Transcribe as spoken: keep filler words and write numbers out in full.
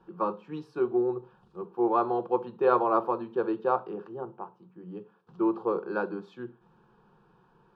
vingt-huit secondes. Donc, il faut vraiment en profiter avant la fin du K V K et rien de particulier d'autre là-dessus.